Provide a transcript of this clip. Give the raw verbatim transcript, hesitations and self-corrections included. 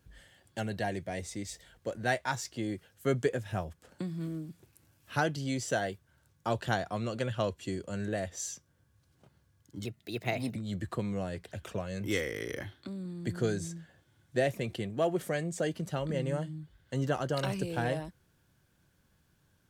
on a daily basis, but they ask you for a bit of help. Mm-hmm. How do you say, okay, I'm not going to help you unless you, you pay. You, you become like a client? Yeah, yeah, yeah. Mm. Because they're thinking, well, we're friends, so you can tell me mm. anyway, and you don't. I don't have I to pay. You.